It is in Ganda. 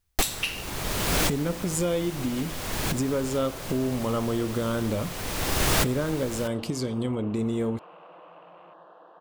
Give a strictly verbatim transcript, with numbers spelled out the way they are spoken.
Ennaku za Idi ziba za kuwummula mu Uganda era nga za nkizo nnyo mu ddiini y'obu